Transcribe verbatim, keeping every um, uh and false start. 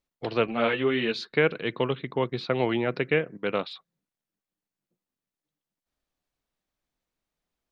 Ordenagailuei esker ekologikoak izango ginateke, beraz.